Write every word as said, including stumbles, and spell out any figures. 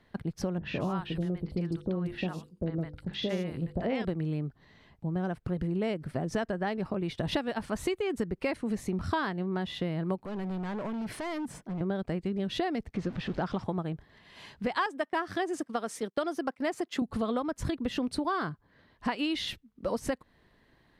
רק ניצול השואה, שבאמת את ילדותו אי אפשר, באמת קשה לתאר במילים. הוא אומר עליו פריבילג, ועל זה אתה עדיין יכול להשתעשע, ואף עשיתי את זה בכיף ובשמחה, אני ממש, אלמוג כהן, אני מעל אונלי פנס, אני אומרת, הייתי נרשמת, כי זה פשוט אחלה חומרים. ואז דקה אחרי זה, זה כבר הסרטון הזה בכנסת, שהוא כבר לא מצחיק בשום צורה. האיש עושה